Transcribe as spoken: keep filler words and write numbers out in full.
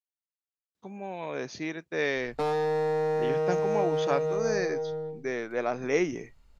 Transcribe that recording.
¿Cómo decirte? Ellos están como abusando de, de, de las leyes.